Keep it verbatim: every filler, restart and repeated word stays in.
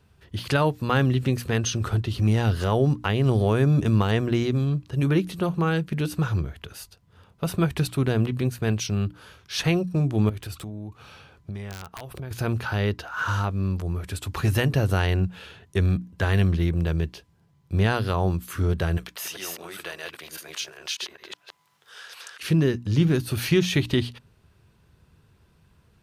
Ich glaube, meinem Lieblingsmenschen könnte ich mehr Raum einräumen in meinem Leben. Dann überleg dir doch mal, wie du es machen möchtest. Was möchtest du deinem Lieblingsmenschen schenken? Wo möchtest du mehr Aufmerksamkeit haben? Wo möchtest du präsenter sein in deinem Leben, damit mehr Raum für deine Beziehung und für deine Lieblingsmenschen entsteht? Ich finde, Liebe ist so vielschichtig.